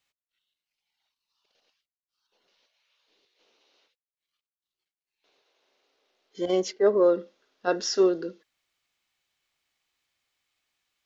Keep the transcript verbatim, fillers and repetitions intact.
Gente, que horror. Absurdo.